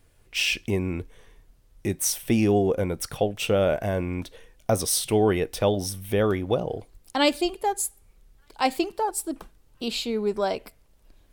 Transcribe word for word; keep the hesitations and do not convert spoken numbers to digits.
in its feel and its culture, and as a story it tells very well. And I think that's I think that's the issue with like